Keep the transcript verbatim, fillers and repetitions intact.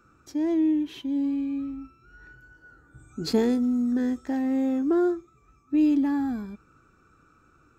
चर्ष जन्म कर्म विलाप